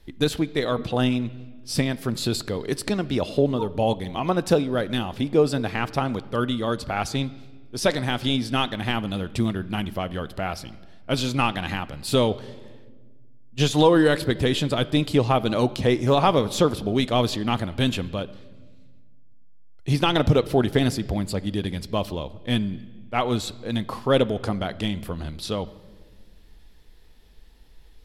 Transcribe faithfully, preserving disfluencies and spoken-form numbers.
This week they are playing San Francisco. It's going to be a whole nother ball game. I'm going to tell you right now, if he goes into halftime with thirty yards passing, the second half he's not going to have another two hundred ninety-five yards passing. That's just not going to happen. So just lower your expectations. I think he'll have an okay, he'll have a serviceable week. Obviously, you're not going to bench him, but he's not going to put up forty fantasy points like he did against Buffalo. And that was an incredible comeback game from him. So